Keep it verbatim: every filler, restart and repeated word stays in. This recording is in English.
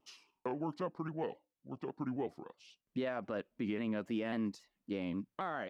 it worked out pretty well. Worked out pretty well for us. Yeah, but beginning of the end game. All right.